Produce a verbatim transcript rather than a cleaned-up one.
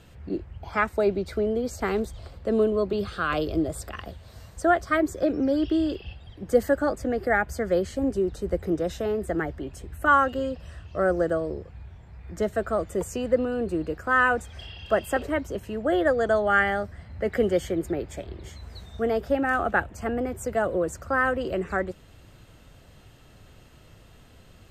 halfway between these times, the moon will be high in the sky. So at times it may be difficult to make your observation due to the conditions. It might be too foggy or a little difficult to see the moon due to clouds, but sometimes if you wait a little while, the conditions may change. When I came out about ten minutes ago, it was cloudy and hard to